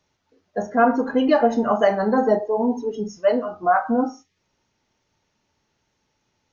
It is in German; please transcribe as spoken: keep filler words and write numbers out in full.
Es kam zu kriegerischen Auseinandersetzungen zwischen Sven und Magnus.